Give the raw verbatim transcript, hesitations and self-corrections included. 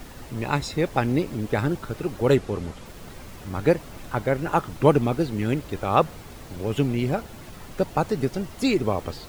مےٚ آسہِ ہے پننہِ امتحان خٲطرٕ گۄڈے پوٚرمُت مگر اگر نہٕ اکھ ڈۄڈ مغٕز میٲنۍ کتاب وۄزُم نیہ ہا تہٕ پتہٕ دِژن ژیٖرۍ واپس۔